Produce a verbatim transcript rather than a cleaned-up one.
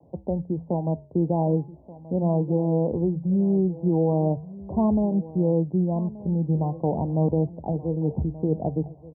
Thank you so much to you guys. You know, your reviews, your comments, your D Ms to me do not go unnoticed. I really appreciate every